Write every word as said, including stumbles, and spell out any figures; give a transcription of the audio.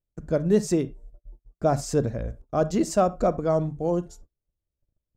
करने से कासिर है। हाजी साहब का पैगाम पहुँच